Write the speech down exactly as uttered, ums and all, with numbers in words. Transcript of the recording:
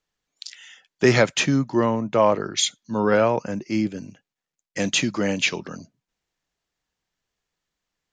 They have two grown daughters, Mirelle and Aven, and two grandchildren.